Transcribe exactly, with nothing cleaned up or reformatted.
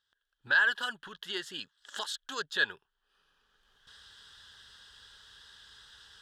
Marathon పూర్తి చేసి first వచ్చాను.